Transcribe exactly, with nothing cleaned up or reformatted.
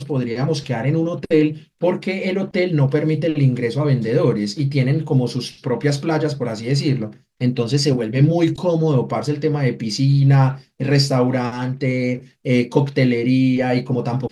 podríamos quedar en un hotel porque el hotel no permite el ingreso a vendedores y tienen como sus propias playas, por así decirlo. Entonces se vuelve muy cómodo, parce, el tema de piscina, restaurante, eh, coctelería, y como tampoco